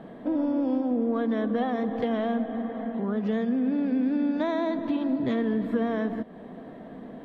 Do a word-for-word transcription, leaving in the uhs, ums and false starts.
ونباتا وجنات ألفافا